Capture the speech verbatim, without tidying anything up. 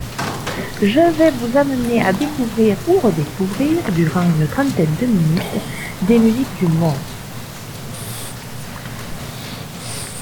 Je vais vous amener à découvrir ou redécouvrir, durant une trentaine de minutes, des musiques du monde.